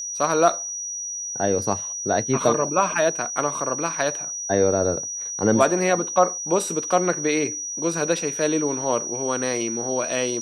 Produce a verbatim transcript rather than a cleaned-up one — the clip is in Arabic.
صح ولا لا؟ ايوه صح، لا اكيد طبعا. هخرب لها حياتها، انا هخرب لها حياتها. ايوه لا لا لا، انا مش. وبعدين هي بتقار بص بتقارنك بايه؟ جوزها ده شايفاه ليل ونهار وهو نايم وهو قايم